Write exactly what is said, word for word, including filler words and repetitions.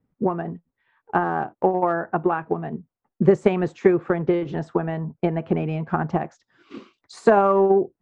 woman uh, or a Black woman. The same is true for Indigenous women in the Canadian context. So